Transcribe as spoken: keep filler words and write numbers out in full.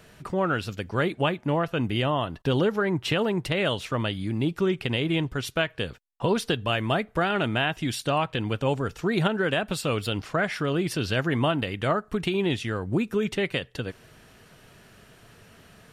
corners of the Great White North and beyond, delivering chilling tales from a uniquely Canadian perspective. Hosted by Mike Brown and Matthew Stockton with over three hundred episodes and fresh releases every Monday, Dark Poutine is your weekly ticket to the